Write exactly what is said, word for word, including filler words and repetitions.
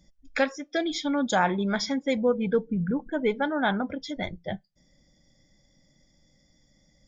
I calzettoni sono gialli, ma senza i bordi doppi blu che avevano l'anno precedente.